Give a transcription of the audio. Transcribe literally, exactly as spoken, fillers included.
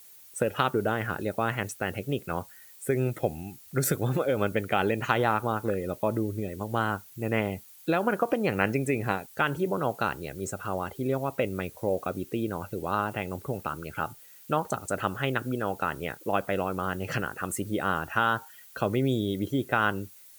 เสิร์ชภาพดูได้ฮะเรียกว่า handstand technique เนาะซึ่งผมรู้สึกว่าเออมันเป็นการเล่นท่ายากมากเลยแล้วก็ดูเหนื่อยมากๆแน่ๆแล้วมันก็เป็นอย่างนั้นจริงๆฮะการที่บนอากาศเนี่ยมีสภาวะที่เรียกว่าเป็น microgravity เนาะหรือว่าแรงโน้มถ่วงต่ำเนี่ยครับนอกจากจะทำให้นักบินอวกาศเนี่ยลอยไปลอยมาในขณะทำ ซี พี อาร์ ถ้าเขาไม่มีวิธีการ